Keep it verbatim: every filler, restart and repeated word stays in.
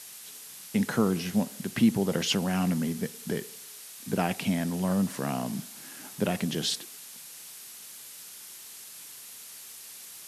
encourage the people that are surrounding me that, that that I can learn from, that I can just